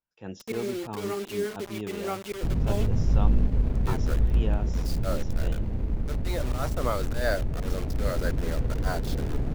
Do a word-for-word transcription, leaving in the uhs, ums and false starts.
can still be found in Iberia, such as some asafias in Spain. I think last time I was there, I was on tour, I was opening up for Ash, and